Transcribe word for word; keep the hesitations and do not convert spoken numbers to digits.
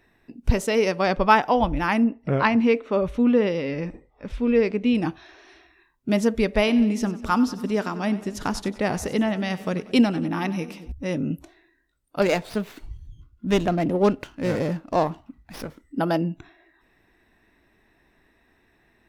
passage, hvor jeg er på vej over min egen, ja. egen hæk på fulde, fulde gardiner. Men så bliver banen ligesom bremset, fordi jeg rammer ind i det træstykke der, og så ender jeg med at få det ind under min egen hæk. Øhm, og ja, så vælter man jo rundt, øh, ja. og altså, når man